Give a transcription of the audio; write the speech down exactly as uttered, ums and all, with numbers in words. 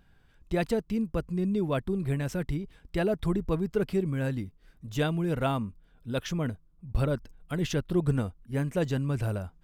त्याच्या तीन पत्नींनी वाटून घेण्यासाठी त्याला थोडी पवित्र खीर मिळाली, ज्यामुळे राम, लक्ष्मण, भरत आणि शत्रुघ्न यांचा जन्म झाला.